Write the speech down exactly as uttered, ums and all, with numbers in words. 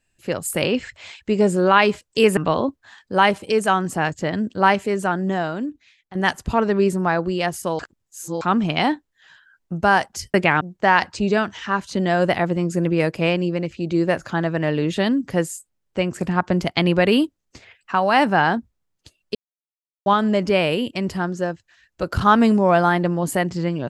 feel safe, because life is unstable, life is uncertain, life is unknown. And that's part of the reason why we as souls come here. But again, that you don't have to know that everything's going to be okay. And even if you do, that's kind of an illusion, because things can happen to anybody. However, if you won the day in terms of becoming more aligned and more centered in your